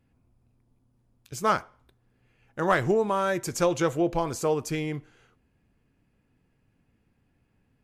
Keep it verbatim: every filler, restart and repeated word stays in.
It's not. And right, who am I to tell Jeff Wilpon to sell the team?